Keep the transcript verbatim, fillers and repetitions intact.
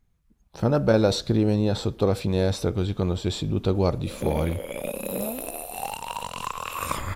Fai una bella scrivania sotto la finestra, così quando sei seduta guardi fuori.